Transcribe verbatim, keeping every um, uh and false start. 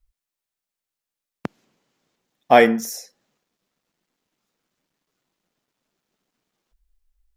eins